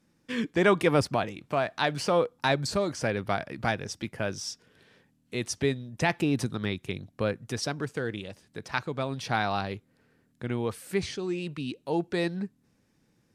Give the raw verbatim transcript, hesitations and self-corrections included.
They don't give us money, but I'm so I'm so excited by by this because it's been decades in the making. But December thirtieth, the Taco Bell in Chi-Lai going to officially be open